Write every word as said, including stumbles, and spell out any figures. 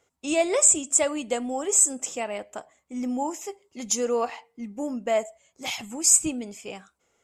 Yal ass yettawi-d amur-is n tekriṭ, lmut, leǧruḥ, lbumbat, leḥbus, timenfi.